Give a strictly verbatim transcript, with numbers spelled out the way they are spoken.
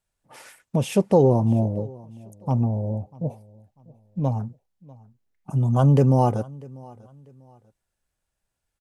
もう首都はもう、あの、おまあ、あの、何でもある。